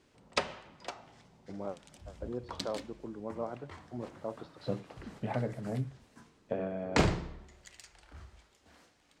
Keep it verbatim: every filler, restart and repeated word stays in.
وما قدرتش الشغف ده كله مرة واحدة وما بتعرفش تستقر. في حاجة كمان آه